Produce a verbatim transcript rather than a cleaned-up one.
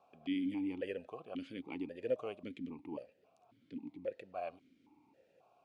di ñaan yàlla yërëm ko yàlla xare ko àjjana ji gën a ko ci barke borom Tuubaa te ci barke baayam